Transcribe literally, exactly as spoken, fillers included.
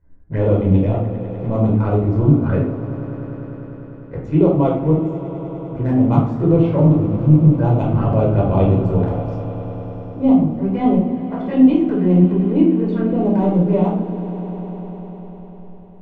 mehr oder weniger, immer mentale Gesundheit. Erzähl doch mal kurz, wie lange machst du das schon und wie sieht deine Arbeit dabei denn so aus? Ja, sehr gerne. Was schön, dich zu sehen. Du siehst, es ist schon wieder eine Weile her.